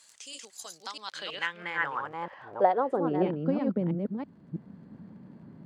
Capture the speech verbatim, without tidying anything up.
ที่ทุกคนต้องเคยนั่งแน่นอนและนอกจากนี้เนี่ยก็ยังเป็น